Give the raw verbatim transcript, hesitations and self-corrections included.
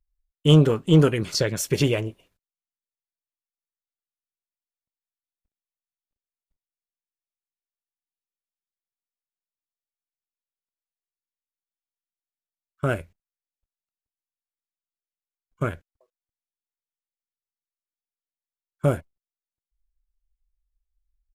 インド、インドのイメージあります、ベリーヤに。はい。はい。はい。